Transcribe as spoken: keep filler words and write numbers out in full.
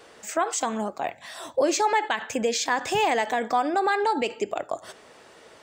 Form সংগ্রহ করেন। ওই সময় প্রার্থীদের সাথে এলাকার গণ্যমান্য ব্যক্তিবর্গ